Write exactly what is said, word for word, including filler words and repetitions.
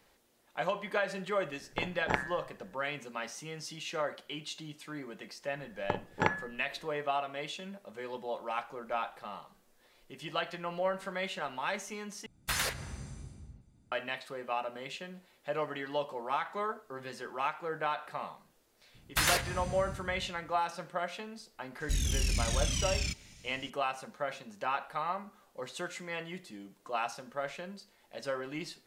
I hope you guys enjoyed this in-depth look at the brains of my C N C Shark H D three with extended bed from Next Wave Automation, available at rockler dot com. If you'd like to know more information on my C N C by Next Wave Automation, head over to your local Rockler or visit rockler dot com. If you'd like to know more information on glass impressions, I encourage you to visit my website, andy glass impressions dot com, or search for me on YouTube, Glass Impressions, as I release